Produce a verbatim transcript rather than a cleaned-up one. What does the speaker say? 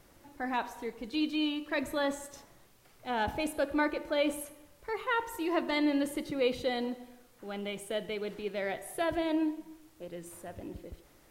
perhaps through Kijiji, Craigslist, uh, Facebook Marketplace. Perhaps you have been in the situation when they said they would be there at seven, it is seven fifty.